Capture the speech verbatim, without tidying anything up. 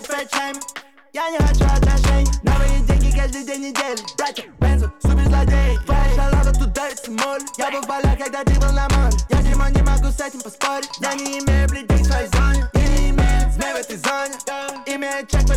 Фречем, я не хочу отношений. Новые деньги каждый день недели. Братья, бензо, супер злодей. Твоя шалава тут давится моль. Я был в полях, когда ты был на море. Я дерьмо, не могу с этим поспорить. Я не имею людей в своей зоне. Я не имею змей в этой зоне. Имею чек в